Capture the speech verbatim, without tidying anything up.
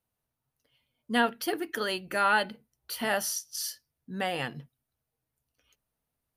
Now, typically, God tests man.